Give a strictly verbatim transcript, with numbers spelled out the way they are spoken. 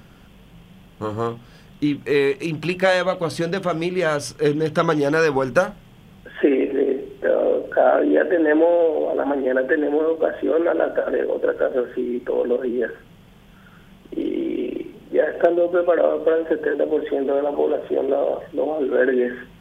Ajá. ¿Y eh, implica evacuación de familias en esta mañana de vuelta? Sí, uh, cada día tenemos, a la mañana tenemos educación, a la tarde otra casa sí, todos los días. Y ya estando preparados para el setenta por ciento de la población los, los albergues